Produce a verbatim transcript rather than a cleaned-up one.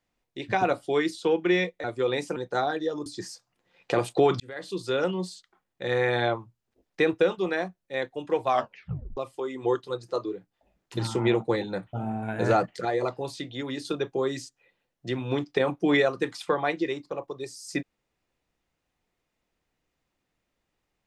E, cara, foi sobre a violência militar e a justiça. Que ela ficou diversos anos é, tentando, né, é, comprovar que ela foi morta na ditadura. Eles ah, sumiram com ele, né? Ah, é. Exato. Aí ela conseguiu isso depois de muito tempo e ela teve que se formar em direito para ela poder se